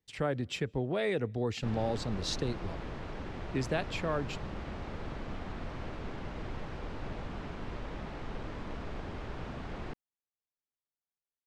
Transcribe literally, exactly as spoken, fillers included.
has tried to chip away at abortion laws on the state level. Is that charge?